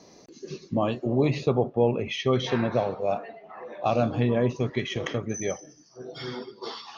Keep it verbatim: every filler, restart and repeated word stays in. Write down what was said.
Mae wyth o bobl eisoes yn y ddalfa ar amheuaeth o geisio llofruddio.